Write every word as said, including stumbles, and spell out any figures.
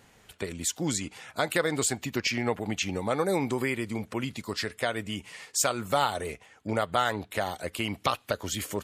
Telli, scusi, anche avendo sentito Cirino Pomicino, ma non è un dovere di un politico cercare di salvare una banca che impatta così fortemente